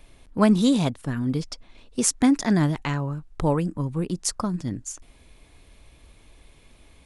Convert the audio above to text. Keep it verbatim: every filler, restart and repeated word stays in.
When he had found it, he spent another hour poring over its contents.